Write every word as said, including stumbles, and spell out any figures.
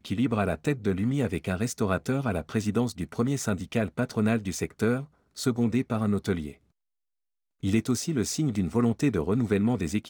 qui libre à la tête de l'U M I avec un restaurateur à la présidence du premier syndical patronal du secteur, secondé par un hôtelier. Il est aussi le signe d'une volonté de renouvellement des équipes